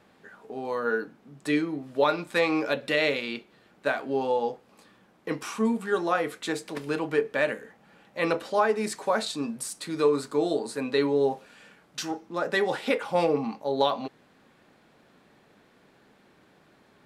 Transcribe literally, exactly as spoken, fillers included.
or do one thing a day that will improve your life just a little bit better, and apply these questions to those goals, and they will they will hit home a lot more.